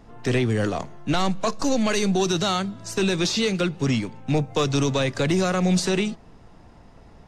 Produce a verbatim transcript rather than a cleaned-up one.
திரை விழலாம். நாம் பக்குவம் அடையும் போதுதான் சில விஷயங்கள் புரியும். முப்பது ரூபாய் கடிகாரமும் சரி,